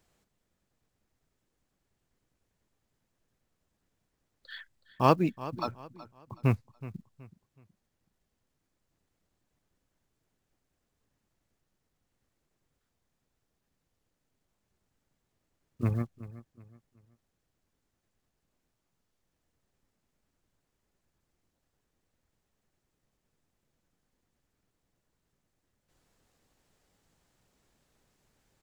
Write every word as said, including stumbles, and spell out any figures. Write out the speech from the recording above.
Abi bak, hı, hı, hı.